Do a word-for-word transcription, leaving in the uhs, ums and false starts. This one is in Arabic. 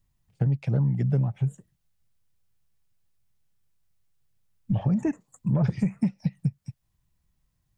فاهم الكلام جدا وهتحس. ما هو انت ما